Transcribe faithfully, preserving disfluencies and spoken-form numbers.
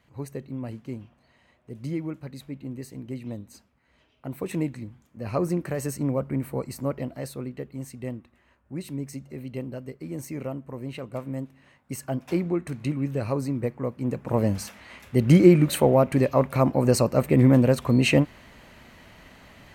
hosted in Mahikeng. The D A will participate in these engagements. Unfortunately, the housing crisis in Ward twenty-four is not an isolated incident, which makes it evident that the A N C-run provincial government is unable to deal with the housing backlog in the province. The D A looks forward to the outcome of the South African Human Rights Commission